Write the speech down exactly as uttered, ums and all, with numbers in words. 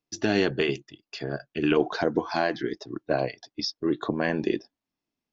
diabetic, a low-carbohydrate diet is recommended.